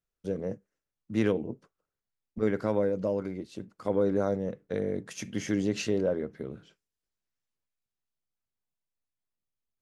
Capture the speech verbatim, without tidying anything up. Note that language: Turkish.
üzerine bir olup böyle Kaba'yla dalga geçip Kaba'yla hani e, küçük düşürecek şeyler yapıyorlar.